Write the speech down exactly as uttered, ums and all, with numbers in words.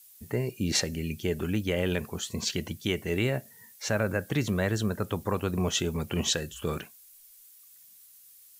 η εισαγγελική εντολή για έλεγχο στην σχετική εταιρεία σαράντα τρεις μέρες μετά το πρώτο δημοσίευμα του Inside Story.